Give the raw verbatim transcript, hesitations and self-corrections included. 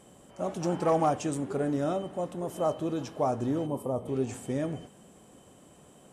tanto de um traumatismo craniano quanto uma fratura de quadril, uma fratura de fêmur.